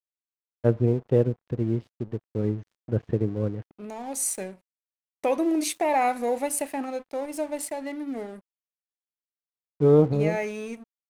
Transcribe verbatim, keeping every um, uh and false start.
Brasil inteiro triste depois da cerimônia. Nossa, todo mundo esperava, ou vai ser Fernanda Torres ou vai ser a Demi Moore. E Uhum. aí